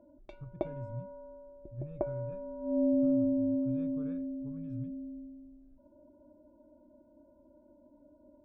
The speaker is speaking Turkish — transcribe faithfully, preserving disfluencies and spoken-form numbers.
kapitalizmin, Güney Kore'de, pardon, Kuzey Kore komünizmin